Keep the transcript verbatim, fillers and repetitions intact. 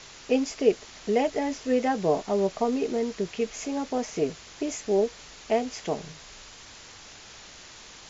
Instead, let us redouble our commitment to keep Singapore safe, peaceful, and strong.